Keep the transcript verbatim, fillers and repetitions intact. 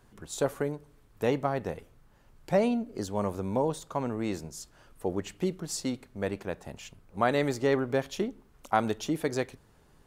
suffering day by day. Pain is one of the most common reasons for which people seek medical attention. My name is Gabriel Bertschi. I'm the Chief Executive